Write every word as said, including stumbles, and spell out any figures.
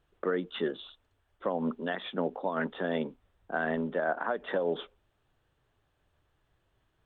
breaches from national quarantine, and uh, hotels